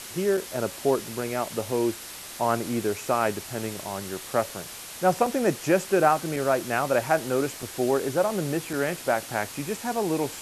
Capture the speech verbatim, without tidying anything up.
here and a port to bring out the hose on either side depending on your preference. Now, something that just stood out to me right now that I hadn't noticed before is that on the Mystery Ranch backpacks, you just have a little